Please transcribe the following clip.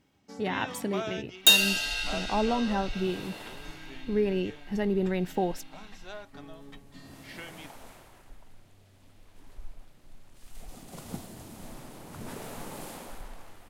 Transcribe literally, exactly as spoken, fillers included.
Yeah, absolutely. And you know, our long-held view really has only been reinforced.